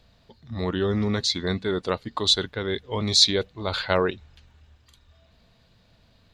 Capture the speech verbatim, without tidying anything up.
Murió en un accidente de tráfico cerca de Onisiat-Lahari.